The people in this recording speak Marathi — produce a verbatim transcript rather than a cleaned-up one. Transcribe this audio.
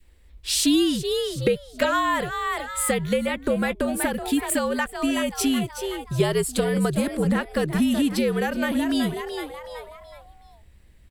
शी, बेकार, सडलेल्या टोमॅटोसारखी चव लागते याची. या रेस्टॉरंटमध्ये पुन्हा कधीही जेवणार नाही मी.